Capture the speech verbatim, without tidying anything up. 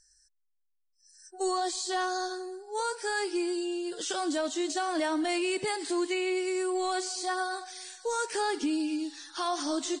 我想我可以用双脚去丈量每一片土地，我想我可以好好去